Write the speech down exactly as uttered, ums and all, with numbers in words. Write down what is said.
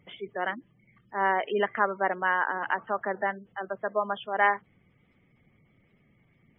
دارن این لقب بر ما عطا کردن. البته با مشوره